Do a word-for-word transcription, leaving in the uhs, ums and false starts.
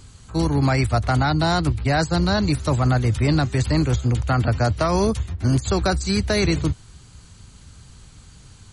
Roa maheva tanàna no biazana ny fitaovana lehibe nampiasain'ireo mpitrandraka tao, ny tsoka tsy hita ireto